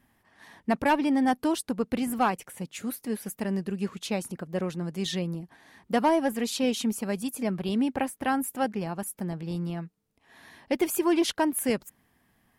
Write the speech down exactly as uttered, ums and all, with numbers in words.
направлены на то, чтобы призвать к сочувствию со стороны других участников дорожного движения, давая возвращающимся водителям время и пространство для восстановления. Это всего лишь концепция,